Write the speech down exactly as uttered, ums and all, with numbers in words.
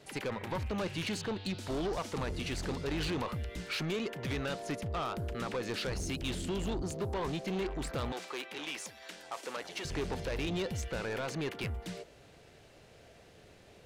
в автоматическом и полуавтоматическом режимах. Шмель двенадцать А на базе шасси Isuzu с дополнительной установкой лис. Автоматическое повторение старой разметки.